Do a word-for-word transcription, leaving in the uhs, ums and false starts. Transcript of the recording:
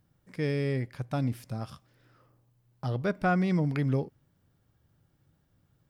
קטן נפתח, הרבה פעמים אומרים לו,